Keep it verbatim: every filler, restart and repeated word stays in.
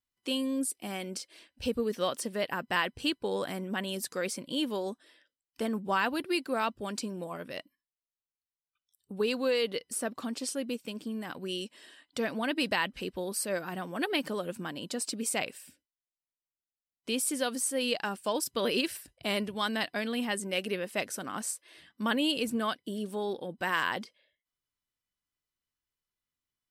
things and people with lots of it are bad people and money is gross and evil, then why would we grow up wanting more of it? We would subconsciously be thinking that we don't want to be bad people, so I don't want to make a lot of money just to be safe. This is obviously a false belief and one that only has negative effects on us. Money is not evil or bad.